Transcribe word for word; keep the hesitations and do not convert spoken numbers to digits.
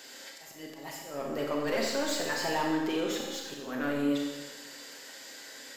en el Palacio de Congresos, en la sala multiusos, y bueno, y